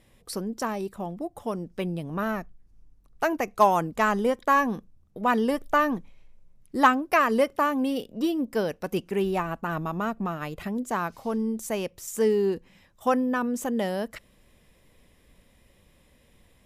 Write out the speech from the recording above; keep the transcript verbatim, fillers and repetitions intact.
สนใจของผู้คนเป็นอย่างมากตั้งแต่ก่อนการเลือกตั้งวันเลือกตั้งหลังการเลือกตั้งนี่ยิ่งเกิดปฏิกิริยาตามมามากมายทั้งจากคนเสพสื่อคนนำเสนอ